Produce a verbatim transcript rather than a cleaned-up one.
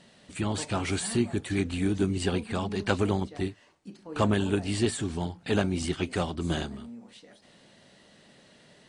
confiance car je sais que tu es Dieu de miséricorde et ta volonté, comme elle le disait souvent, est la miséricorde même.